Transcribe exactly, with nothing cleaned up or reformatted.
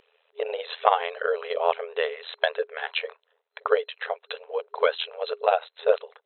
In these fine early autumn days spent at Matching, the great Trumpeton Wood question was at last settled.